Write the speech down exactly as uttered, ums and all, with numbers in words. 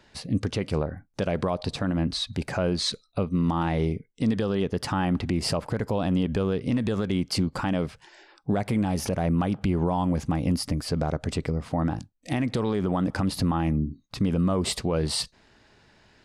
in particular that I brought to tournaments because of my inability at the time to be self-critical and the ability, inability to kind of recognize that I might be wrong with my instincts about a particular format. Anecdotally, the one that comes to mind to me the most was